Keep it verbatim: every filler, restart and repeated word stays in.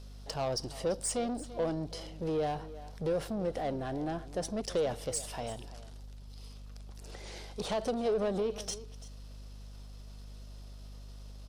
zweitausendvierzehn und wir dürfen miteinander das Maitreya-Fest feiern. Ich hatte mir überlegt,